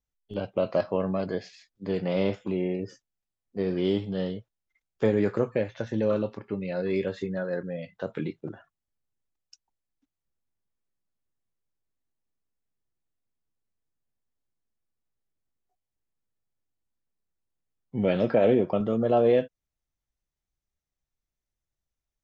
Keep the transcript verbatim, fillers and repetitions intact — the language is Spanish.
las plataformas de, de Netflix, de Disney. Pero yo creo que a esta sí le va a dar la oportunidad de ir al cine a verme esta película. Bueno, claro, yo cuando me la vea,